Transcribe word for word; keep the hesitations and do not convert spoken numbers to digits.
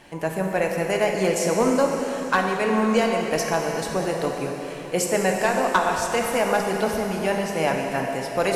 alimentación perecedera y el segundo a nivel mundial en pescado, después de Tokio. Este mercado abastece a más de doce millones de habitantes. Por